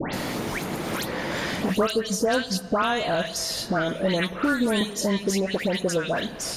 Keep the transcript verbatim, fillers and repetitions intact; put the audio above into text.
But it does buy us um, an improvement in significance of events.